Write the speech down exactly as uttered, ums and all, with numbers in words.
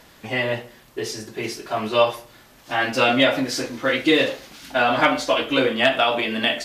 here, this is the piece that comes off, and um, yeah, I think it's looking pretty good. Um, I haven't started gluing yet, that'll be in the next